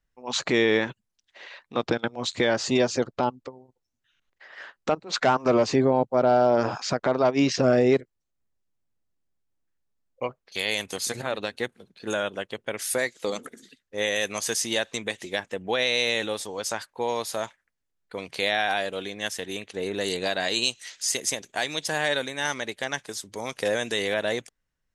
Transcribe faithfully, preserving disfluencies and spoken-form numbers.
Digamos que no tenemos que así hacer tanto, tanto escándalo, así como para sacar la visa e ir. Ok, entonces la verdad que, la verdad que perfecto. Eh, no sé si ya te investigaste vuelos o esas cosas, con qué aerolínea sería increíble llegar ahí. Sí, sí, hay muchas aerolíneas americanas que supongo que deben de llegar ahí.